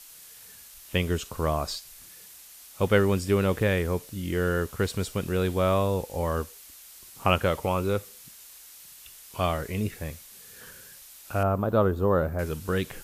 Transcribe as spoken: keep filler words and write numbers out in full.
Fingers crossed. Hope everyone's doing okay. Hope your Christmas went really well, or Hanukkah, Kwanzaa, or anything. Uh, my daughter Zora has a break